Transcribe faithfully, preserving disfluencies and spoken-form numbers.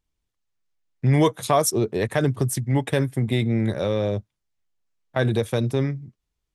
nur krass, äh, er kann im Prinzip nur kämpfen gegen äh, Teile der Phantom.